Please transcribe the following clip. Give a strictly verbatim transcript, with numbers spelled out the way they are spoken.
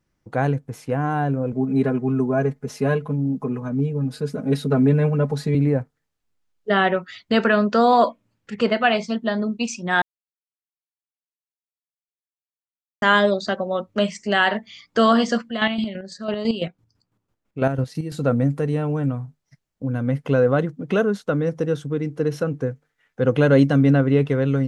local especial o algún, ir a algún lugar especial con, con los amigos, no sé, eso también es una posibilidad. Claro, de pronto, ¿qué te parece el plan de un piscinazo? O sea, como mezclar todos esos planes en un solo día. Claro, sí, eso también estaría bueno. Una mezcla de varios. Claro, eso también estaría súper interesante. Pero claro, ahí también habría que verlo